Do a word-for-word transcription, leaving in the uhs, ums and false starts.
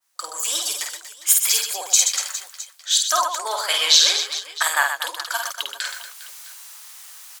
Увидит, стрекочет, что плохо лежит, она тут как тут.